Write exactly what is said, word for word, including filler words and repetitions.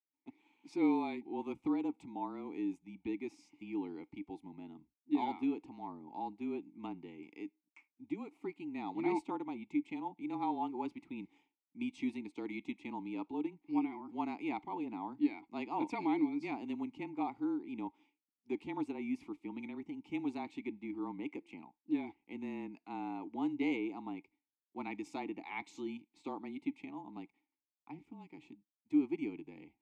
So, like, well, the threat of tomorrow is the biggest stealer of people's momentum. Yeah. I'll do it tomorrow. I'll do it Monday. It do it freaking now. When you know, I started my YouTube channel, you know how long it was between me choosing to start a YouTube channel and me uploading? One hour. One hour. Yeah, probably an hour. Yeah. Like, oh, that's how mine was. Yeah, and then when Kim got her, you know, the cameras that I use for filming and everything, Kim was actually going to do her own makeup channel. Yeah. And then uh, one day, I'm like, when I decided to actually start my YouTube channel, I'm like, I feel like I should do a video today.